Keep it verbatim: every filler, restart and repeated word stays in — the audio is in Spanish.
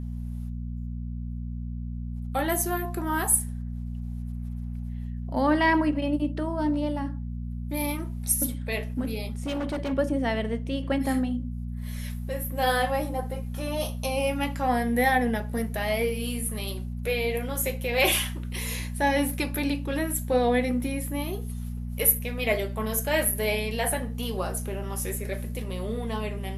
Hola, Sua, ¿cómo vas? Hola, muy bien. ¿Y tú, Daniela? Bien, Mucho, súper mu- bien. sí, mucho tiempo sin saber de ti. Cuéntame. Pues nada, imagínate que eh, me acaban de dar una cuenta de Disney, pero no sé qué ver. ¿Sabes qué películas puedo ver en Disney? Es que mira, yo conozco desde las antiguas, pero no sé si repetirme una, ver una